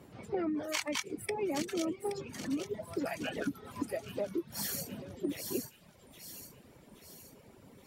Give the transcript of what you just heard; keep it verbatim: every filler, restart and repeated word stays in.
Sama adik saya mama mana surat dalam surat tadi lagi.